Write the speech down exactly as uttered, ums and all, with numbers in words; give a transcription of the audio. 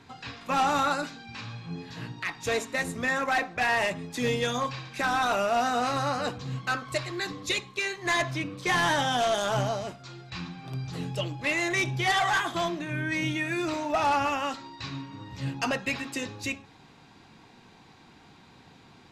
I trace that smell right back to your car. I'm taking the chicken out your car. Don't really care how hungry you are. I'm addicted to chicken.